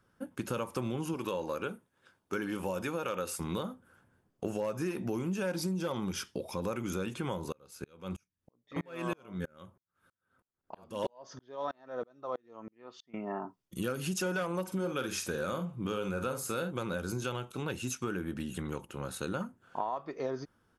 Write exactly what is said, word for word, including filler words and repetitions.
Bir tarafta Munzur Dağları. Böyle bir vadi var arasında. O vadi boyunca Erzincan'mış. O kadar güzel ki manzarası ya. Ben çok Ya. bayılıyorum ya. Ya Abi dağ doğası güzel olan yerlere ben de bayılıyorum biliyorsun ya. Ya hiç öyle anlatmıyorlar işte ya. Böyle nedense ben Erzincan hakkında hiç böyle bir bilgim yoktu mesela. Abi Erzincan